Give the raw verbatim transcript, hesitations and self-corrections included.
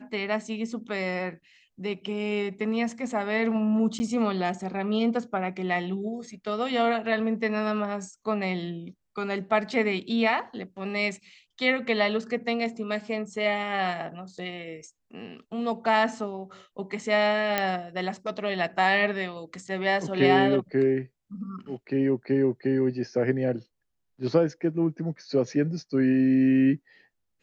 era así súper de que tenías que saber muchísimo las herramientas para que la luz y todo, y ahora realmente nada más con el, con el parche de I A le pones, quiero que la luz que tenga esta imagen sea, no sé, un ocaso, o que sea de las cuatro de la tarde, o que se vea soleado. Ok, ok, ok, ok, oye, está genial. Yo, ¿sabes qué es lo último que estoy haciendo? Estoy